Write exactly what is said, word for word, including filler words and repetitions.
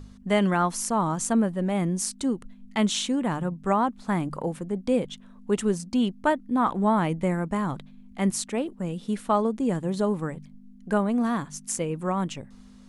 Then Ralph saw some of the men stoop and shoot out a broad plank over the ditch, which was deep but not wide thereabout, and straightway he followed the others over it, going last save Roger.